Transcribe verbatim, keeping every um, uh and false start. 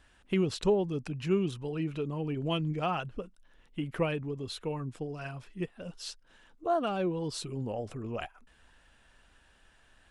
He was told that the Jews believed in only one God, but he cried with a scornful laugh, "Yes, but I will soon alter that."